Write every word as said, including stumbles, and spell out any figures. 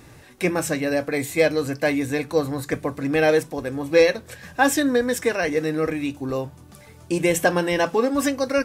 que más allá de apreciar los detalles del cosmos que por primera vez podemos ver, hacen memes que rayan en lo ridículo. Y de esta manera podemos encontrar